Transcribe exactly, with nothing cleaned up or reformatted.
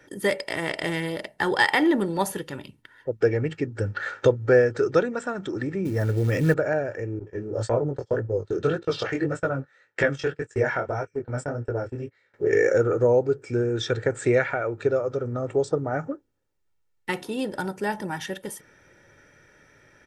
زي آه، آه، او اقل من مصر كمان. طب ده جميل جدا. طب آه، تقدري مثلا تقولي لي، يعني بما ان بقى ال- الاسعار متقاربه، تقدري ترشحي لي مثلا كام شركه سياحه ابعت لك، مثلا تبعتي لي آه، روابط لشركات سياحه او كده اقدر ان انا اتواصل معاهم؟ اكيد انا طلعت مع شركة